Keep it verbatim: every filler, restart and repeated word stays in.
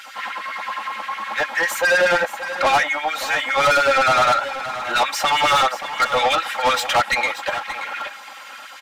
This uh, car use your uh, lump sum at all for starting it.